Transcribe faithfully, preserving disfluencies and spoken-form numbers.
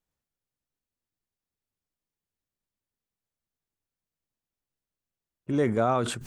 Que legal, tipo.